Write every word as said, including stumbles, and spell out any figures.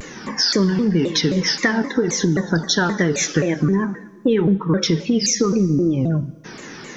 Sono invece le statue sulla facciata esterna e un crocefisso ligneo.